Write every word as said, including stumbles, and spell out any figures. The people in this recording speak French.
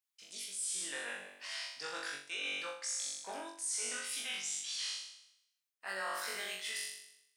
c'est difficile de recruter, donc ce qui compte, c'est de fidéliser. Alors Frédéric, juste